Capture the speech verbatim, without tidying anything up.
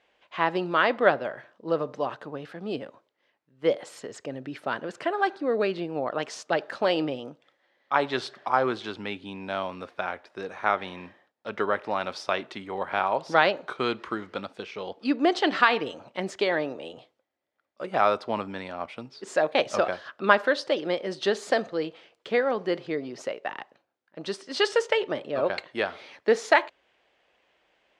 having my brother live a block away from you. This is going to be fun. It was kind of like you were waging war, like like claiming. I just, I was just making known the fact that having a direct line of sight to your house right. could prove beneficial. You mentioned hiding and scaring me. Oh, yeah, that's one of many options. It's okay. So okay. my first statement is just simply, Carol did hear you say that. I'm just, it's just a statement, Yoke. Okay, yeah. The second